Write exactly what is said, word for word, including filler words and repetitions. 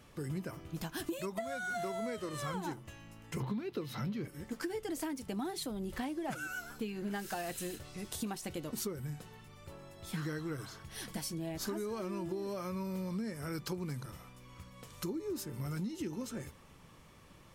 ロイ見た見たろくメートルさんじゅうろくメートルさんじゅうやね。ろくメートルさんじゅうってマンションのにかいぐらいっていうなんかやつ聞きましたけどそうやねにかいぐらいです。私ねそれをあの棒あのねあれ飛ぶねんから。どういうせいまだにじゅうごさいや